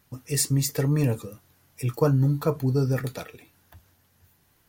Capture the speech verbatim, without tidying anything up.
es míster Miracle, el cual nunca pudo derrotarle.